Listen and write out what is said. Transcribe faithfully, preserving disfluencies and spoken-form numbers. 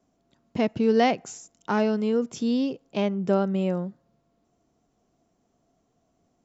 Papulex Ionil T and Dermale